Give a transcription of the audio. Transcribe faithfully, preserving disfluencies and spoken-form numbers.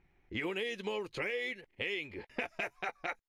You need more train, Hing.